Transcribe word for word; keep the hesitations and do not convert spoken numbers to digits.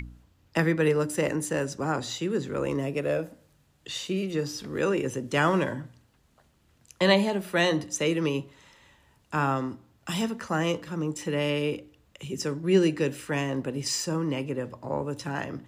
everybody looks at it and says, wow, she was really negative. She just really is a downer. And I had a friend say to me, um, I have a client coming today. He's a really good friend, but he's so negative all the time.